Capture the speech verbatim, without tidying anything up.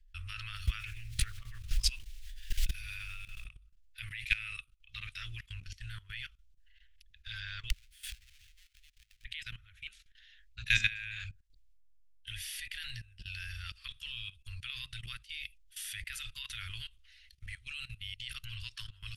بعد ما بعد اليوم بيرل هاربر ما فصل آه امريكا ضربت اول قنبلتين نوويه آه اكيد زي ما عارفين. آه الفكره ان القوا القنبله لغايه دلوقتي في كذا لقاء طلع لهم بيقولوا ان دي اكبر غلطه هم عملوها